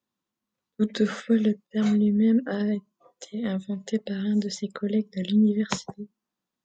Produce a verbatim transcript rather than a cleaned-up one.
Toutefois, le terme lui-même a été inventé par un de ses collègues de l'université.